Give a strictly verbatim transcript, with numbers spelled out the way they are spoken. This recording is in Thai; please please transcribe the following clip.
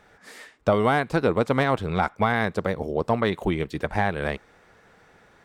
แต่ว่าถ้าเกิดว่าจะไม่เอาถึงหลักว่าจะไปโอ้โหต้องไปคุยกับจิตแพทย์หรืออะไร